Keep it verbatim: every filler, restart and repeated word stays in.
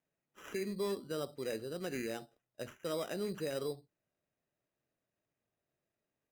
símbol de la puresa de Maria, es troba en un gerro.